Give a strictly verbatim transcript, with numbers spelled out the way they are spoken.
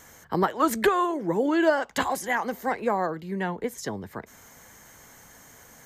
I'm like, let's go, roll it up, toss it out in the front yard. You know, it's still in the front.